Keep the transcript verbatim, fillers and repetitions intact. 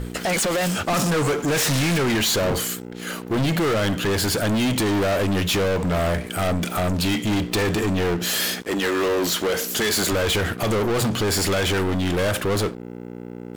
Thanks, Robin. Oh, no, but listen, you know yourself. When you go around places, and you do that in your job now, and and you, you did in your in your roles with Places Leisure, although it wasn't Places Leisure when you left, was it?